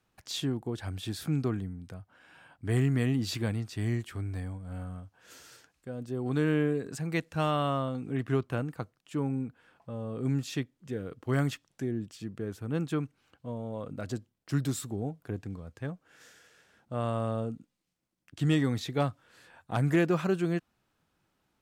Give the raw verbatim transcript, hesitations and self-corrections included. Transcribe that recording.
치우고 잠시 숨 돌립니다. 매일매일 이 시간이 제일 좋네요. 아, 그러니까 이제 오늘 삼계탕을 비롯한 각종 어, 음식, 이제 보양식들 집에서는 좀 어, 낮에 줄도 서고 그랬던 것 같아요. 아, 김혜경 씨가 안 그래도 하루 종일